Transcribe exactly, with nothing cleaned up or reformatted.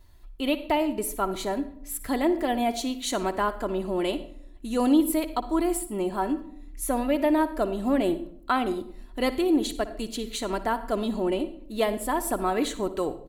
Erectile dysfunction, स्खलन करण्याची क्षमता कमी होणे, योनीचे अपुरे स्नेहन, संवेदना कमी होणे आणि रति निष्पत्तीची क्षमता कमी होणे यांचा समावेश होतो.